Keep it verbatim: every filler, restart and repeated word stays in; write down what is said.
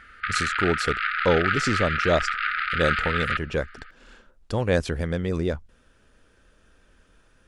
Missus Gould said, "Oh, this is unjust," and Antonia interjected, "Don't answer him, Emilia."